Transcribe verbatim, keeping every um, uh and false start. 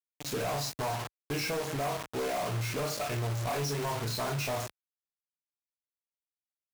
zuerst nach Bischoflapp, wo er am Schloss einer Freisinger Gesandtschaft